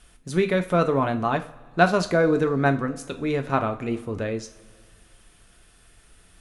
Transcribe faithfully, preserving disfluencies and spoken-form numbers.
As we go further on in life, let us go with the remembrance that we have had our gleeful days.